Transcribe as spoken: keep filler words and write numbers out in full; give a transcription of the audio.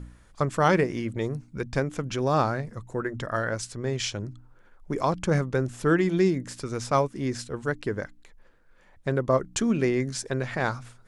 On Friday evening, the tenth of July, according to our estimation, we ought to have been thirty leagues to the southeast of Reykjavik, and about two leagues and a half